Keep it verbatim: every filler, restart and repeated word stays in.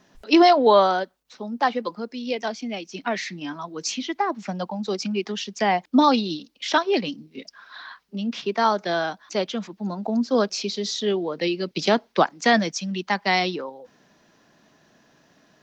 因为我从大学本科毕业到现在已经二十年了，我其实大部分的工作经历都是在贸易商业领域。您提到的在政府部门工作，其实是我的一个比较短暂的经历，大概有